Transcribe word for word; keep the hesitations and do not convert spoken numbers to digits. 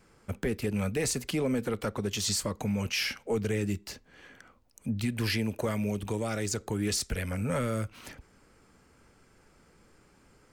na pet, jednu na deset kilometara, tako da će si svako moći odrediti dužinu koja mu odgovara i za koju je spreman.